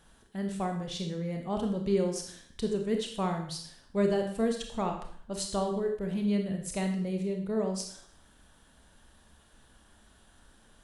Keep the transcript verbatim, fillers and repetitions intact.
and farm machinery and automobiles to the rich farms where that first crop of stalwart Bohemian and Scandinavian girls